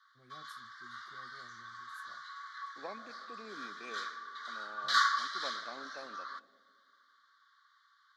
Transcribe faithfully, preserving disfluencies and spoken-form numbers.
の家賃っていくらぐらいなんですか？ワンベッドルームで、あのーバンクーバーのダウンタウンだ